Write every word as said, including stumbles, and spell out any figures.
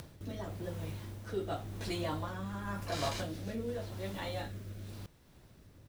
ไม่หลับเลยคือแบบเพลียมากแต่แบบมันไม่รู้จะทำยังไงอะ